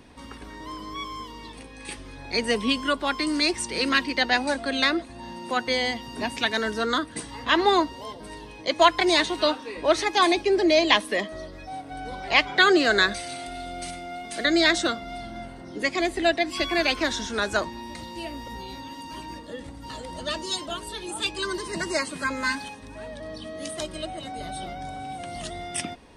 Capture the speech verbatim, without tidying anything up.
এই যে ভিগ্রো potting mixed, এই মাটিটা ব্যবহার করলাম পটে গাছ লাগানোর জন্য। আম্মু এই পটটা নিয়ে আসো তো, ওর সাথে অনেক কিন্তু নেইল আছে, একটাও নিও না, এটা নিয়ে আসো, যেখানে ছিল ওটা সেখানে রেখে আসো। শোনা যাও রাজি, এই বক্সটা রিসাইকেলের মধ্যে ফেলে দিয়ে আসো, কাম্মা রিসাইকেলে ফেলে দিয়ে আসো।